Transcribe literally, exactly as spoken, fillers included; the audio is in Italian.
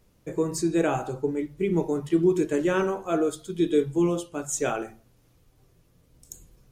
È considerato come il primo contributo italiano allo studio del volo spaziale.